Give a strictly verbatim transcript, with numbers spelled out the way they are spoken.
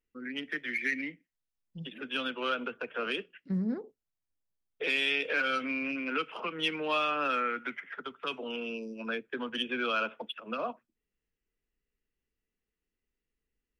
l'unité du génie, qui se dit en hébreu Andasakravit. Mm-hmm. Et euh, le premier mois, euh, depuis le sept octobre, on, on a été mobilisés à la frontière nord.